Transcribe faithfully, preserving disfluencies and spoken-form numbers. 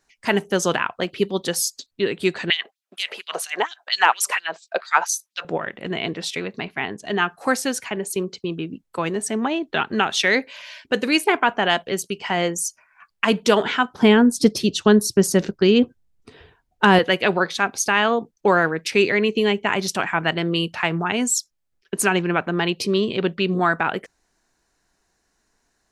kind of fizzled out. Like people just, like you couldn't get people to sign up. And that was kind of across the board in the industry with my friends. And now courses kind of seem to me be going the same way. Not, not sure. But the reason I brought that up is because I don't have plans to teach one specifically, uh, like a workshop style or a retreat or anything like that. I just don't have that in me time wise. It's not even about the money to me. It would be more about like